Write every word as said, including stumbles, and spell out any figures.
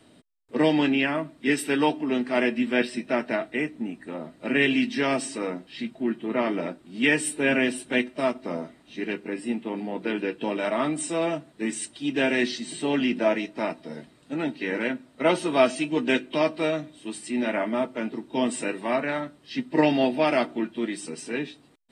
România este locul în care diversitatea etnică, religioasă și culturală este respectată și reprezintă un model de toleranță, deschidere și solidaritate. În încheiere, vreau să vă asigur de toată susținerea mea pentru conservarea și promovarea culturii săsești,